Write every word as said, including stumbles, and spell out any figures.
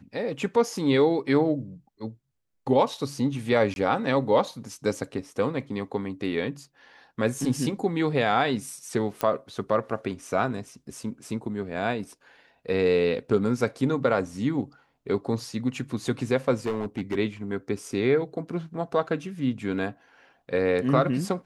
É, tipo assim, eu, eu, eu gosto, assim, de viajar, né? Eu gosto desse- dessa questão, né? Que nem eu comentei antes. Mas, assim, Uhum. cinco mil reais, se eu, fa- se eu paro pra pensar, né? ci- cin- cinco mil reais, é, pelo menos aqui no Brasil, eu consigo, tipo, se eu quiser fazer um upgrade no meu P C, eu compro uma placa de vídeo, né? É, claro que Uhum. são